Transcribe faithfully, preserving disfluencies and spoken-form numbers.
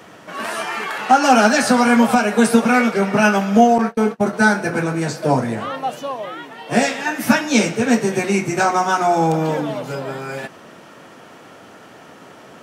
Allora, adesso vorremmo fare questo brano che è un brano molto importante per la mia storia. Non la so. Eh, non fa niente, mettete lì, ti dà una mano...